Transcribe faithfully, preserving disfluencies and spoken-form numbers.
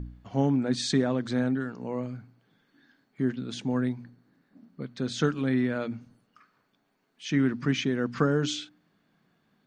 home. Nice to see Alexander and Laura here this morning. But uh, certainly um, she would appreciate our prayers